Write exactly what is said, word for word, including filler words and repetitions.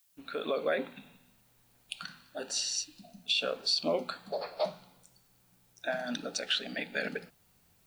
could look like. Let's show the smoke, and let's actually make that a bit